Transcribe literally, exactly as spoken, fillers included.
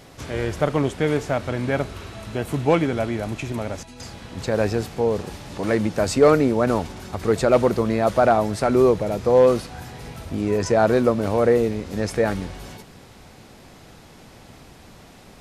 eh, estar con ustedes a aprender del fútbol y de la vida. Muchísimas gracias. Muchas gracias por, por la invitación y bueno, aprovechar la oportunidad para un saludo para todos y desearles lo mejor en, en este año.